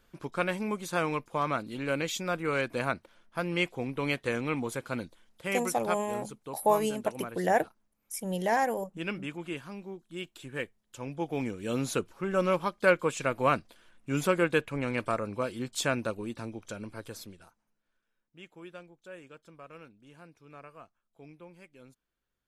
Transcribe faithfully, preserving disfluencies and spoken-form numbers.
북한의 핵무기 사용을 포함한 일련의 시나리오에 대한 한미 공동의 대응을 모색하는 테이블탑 연습도 포함된다고 말했습니다. 이는 미국이 한국이 기획, 정보 공유, 연습, 훈련을 확대할 것이라고 한 윤석열 대통령의 발언과 일치한다고 이 당국자는 밝혔습니다. 미 고위 당국자의 이 같은 발언은 미 한 두 나라가 공동 핵 연습